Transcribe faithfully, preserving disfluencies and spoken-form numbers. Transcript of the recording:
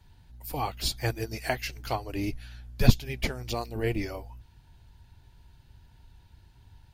Fox and in the action comedy Destiny Turns on the Radio.